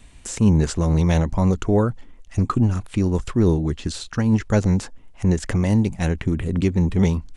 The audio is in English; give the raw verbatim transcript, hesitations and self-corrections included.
seen this lonely man upon the tour, and could not feel the thrill which his strange presence and his commanding attitude had given to me.